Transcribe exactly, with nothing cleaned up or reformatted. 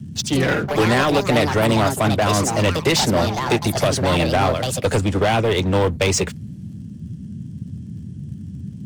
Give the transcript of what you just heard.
year. We're now looking at draining our fund balance an additional fifty plus million dollars because we'd rather ignore basic